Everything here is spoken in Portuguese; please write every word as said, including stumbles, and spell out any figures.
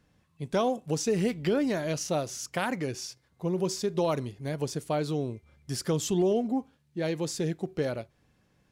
Então, você reganha essas cargas quando você dorme, né? Você faz um descanso longo e aí você recupera.